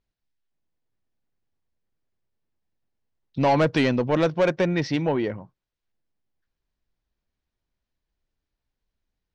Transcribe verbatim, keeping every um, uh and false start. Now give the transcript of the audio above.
No, me estoy yendo por, la, por el tecnicismo, viejo.